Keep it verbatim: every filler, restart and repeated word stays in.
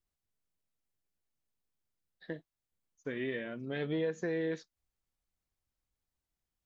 सही है यार, मैं भी ऐसे